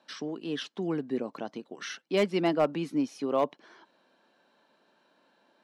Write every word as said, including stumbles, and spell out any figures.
és túl bürokratikus. Jegyzi meg a Business Europe.